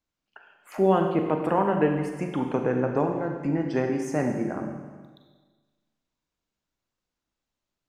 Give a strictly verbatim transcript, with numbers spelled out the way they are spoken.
Fu anche patrona dell'Istituto della Donna di Negeri Sembilan.